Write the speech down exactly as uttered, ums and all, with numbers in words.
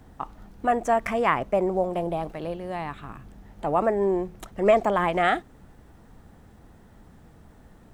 มันจะขยายเป็นวงแดงๆไปเรื่อยๆอะค่ะแต่ว่ามันมันไม่อันตรายนะ